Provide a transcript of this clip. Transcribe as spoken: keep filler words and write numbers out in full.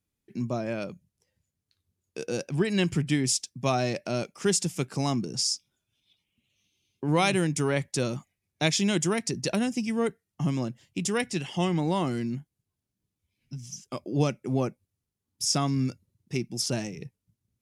by a uh, written and produced by uh, Christopher Columbus, writer and director. Actually, no, directed. I don't think he wrote Home Alone. He directed Home Alone. Th- what what some people say